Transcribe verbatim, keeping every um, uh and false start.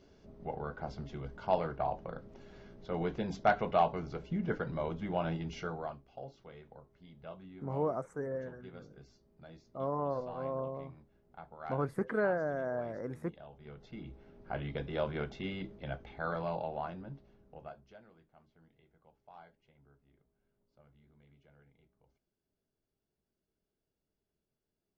what we're accustomed to with color Doppler. So within spectral Doppler, there's a few different modes. We want to ensure we're on pulse wave or P W, ما هو أصل which will give us this nice equal sign looking apparatus. ما هو الفكرة الفكرة L V O T. How do you get the L V O T in a parallel alignment? Well, that generally comes from an apical five chamber view. Some of you who may be generating apical